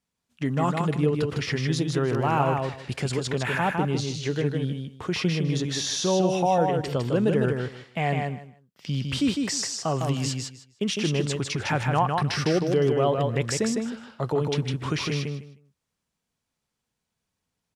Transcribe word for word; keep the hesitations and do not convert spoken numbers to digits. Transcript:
you're not going to be able to push your music very loud, because what's going to happen is you're going to be pushing your music so hard into the limiter, and the peaks of these instruments, which you have not controlled very well in mixing, are going to be pushing